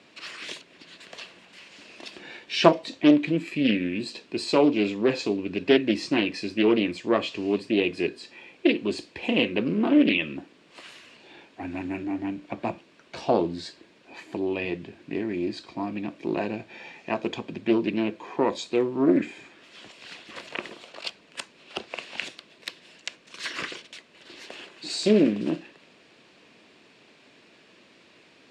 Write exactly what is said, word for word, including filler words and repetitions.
Shocked and confused, the soldiers wrestled with the deadly snakes as the audience rushed towards the exits. It was pandemonium. Run, run, run, run, run. Up, up. Cos fled. There he is, climbing up the ladder, out the top of the building and across the roof. Soon,